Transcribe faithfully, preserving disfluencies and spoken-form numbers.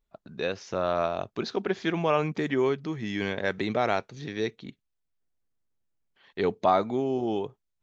dessa. Por isso que eu prefiro morar no interior do Rio, né? É bem barato viver aqui. Eu pago.